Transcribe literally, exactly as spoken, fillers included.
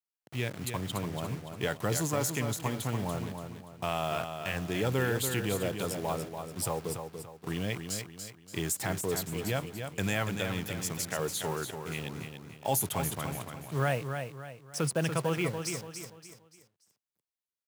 Yeah, in twenty twenty-one. Yeah, Grezza's last game was twenty twenty-one. Uh, and the other studio that does a lot of Zelda remakes is Tantalus Media, and they haven't done anything since Skyward Sword in also twenty twenty-one. Right, right, right. So it's been a couple of years.